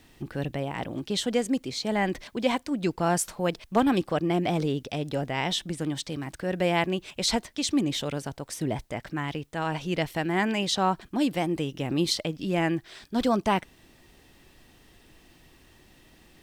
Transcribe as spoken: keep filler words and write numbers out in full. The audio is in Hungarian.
körbejárunk. És hogy ez mit is jelent? Ugye hát tudjuk azt, hogy van, amikor nem elég egy adás bizonyos témát körbejárni, és hát kis minisorozatok születtek már itt a Hír ef emen, és a mai vendégem is egy ilyen nagyon tág